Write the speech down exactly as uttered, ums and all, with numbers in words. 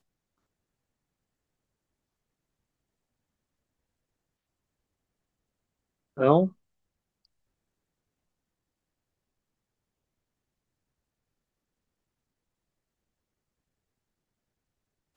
เอ้า